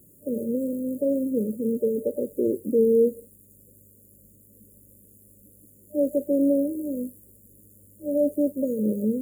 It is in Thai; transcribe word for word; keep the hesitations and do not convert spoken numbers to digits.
แต่แม่ก็ยังเห็นทำตัวปกติดีใครจะไปรู้ว่าไม่ได้คิดแบบนั้น